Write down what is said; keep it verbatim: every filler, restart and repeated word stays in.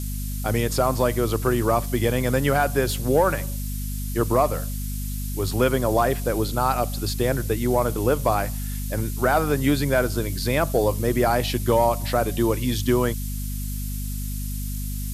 I mean, it sounds like it was a pretty rough beginning. And then you had this warning. Your brother was living a life that was not up to the standard that you wanted to live by. And rather than using that as an example of maybe I should go out and try to do what he's doing,